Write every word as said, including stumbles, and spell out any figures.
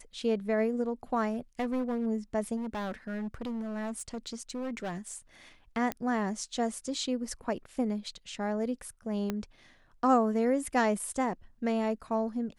She had very little quiet. Everyone was buzzing about her and putting the last touches to her dress. At last, just as she was quite finished, Charlotte exclaimed, "Oh, there is Guy's step. May I call him